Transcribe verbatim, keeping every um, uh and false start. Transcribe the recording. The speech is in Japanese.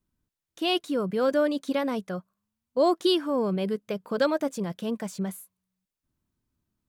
ケーキを平等に切らないと、大きい方をめぐって子供たちが喧嘩します。